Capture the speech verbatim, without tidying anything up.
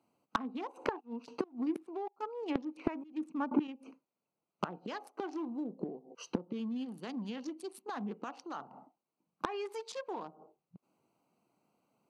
А я скажу, что вы с волком нежить ходили смотреть. А я скажу Вуку, что ты не из-за нежити с нами пошла, а из-за чего?